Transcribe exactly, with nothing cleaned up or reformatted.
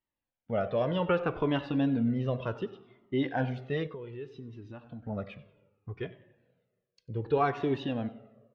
Voilà, tu auras mis en place ta première semaine de mise en pratique et ajusté et corrigé si nécessaire ton plan d'action. Ok? Donc tu auras accès aussi à ma